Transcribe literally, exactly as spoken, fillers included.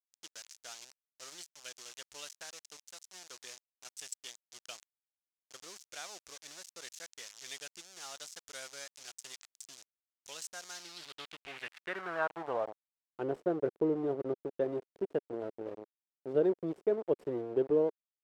Bernstein rovněž uvedl, že Polestar je v současné době na cestě nikam. Dobrou zprávou pro investory však je, že negativní nálada se projevuje i na ceně akcií. Polestar má nyní hodnotu pouze čtyři miliardy dolarů a na svém vrcholu měl hodnotu téměř třicet miliard dolarů. Vzhledem k nízkému ocenění by bylo